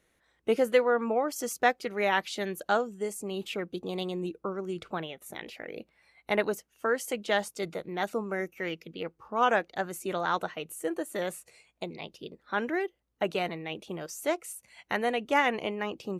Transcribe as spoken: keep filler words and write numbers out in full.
because there were more suspected reactions of this nature beginning in the early twentieth century, and it was first suggested that methylmercury could be a product of acetaldehyde synthesis in nineteen hundred, again in nineteen oh six, and then again in nineteen